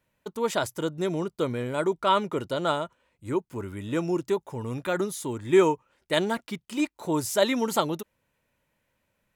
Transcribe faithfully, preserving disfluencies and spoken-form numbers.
पुरातत्वशास्त्रज्ञ म्हूण तमिळनाडू काम करतना ह्यो पुर्विल्ल्यो मुर्त्यो खणून काडून सोदल्यो तेन्ना कितली खोस जाली म्हूण सांगूं तुका.